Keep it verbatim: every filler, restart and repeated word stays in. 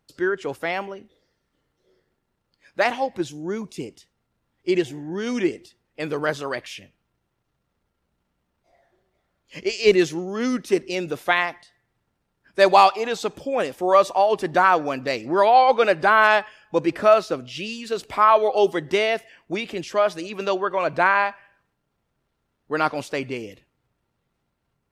spiritual family. That hope is rooted. It is rooted in the resurrection. It is rooted in the fact that while it is appointed for us all to die one day, we're all going to die, but because of Jesus' power over death, we can trust that even though we're going to die, we're not going to stay dead.